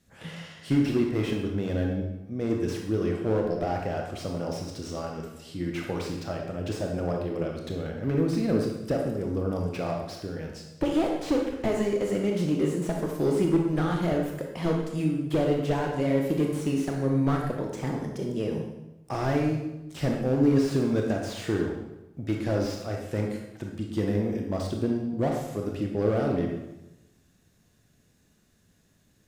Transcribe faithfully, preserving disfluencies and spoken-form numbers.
hugely patient with me, and I made this really horrible back ad for someone else's design with huge horsey type, and I just had no idea what I was doing. I mean, it was, you know, it was definitely a learn-on-the-job experience. But yet, Chip, as I, as I mentioned, he doesn't suffer fools. He would not have helped you get a job there if he didn't see some remarkable talent in you. I can only assume that that's true, because I think the beginning, it must have been rough for the people around me.